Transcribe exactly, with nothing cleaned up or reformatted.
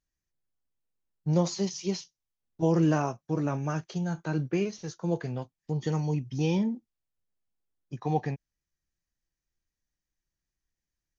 No sé si es por la, por la máquina, tal vez, es como que no funciona muy bien y como que